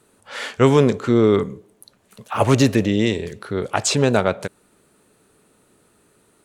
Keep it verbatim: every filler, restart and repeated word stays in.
여러분, 그 아버지들이 그 아침에 나갔다